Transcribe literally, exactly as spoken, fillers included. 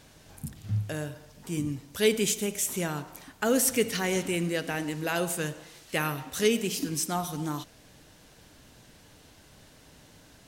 äh, den Predigtext ja ausgeteilt, den wir dann im Laufe der Predigt uns nach und nach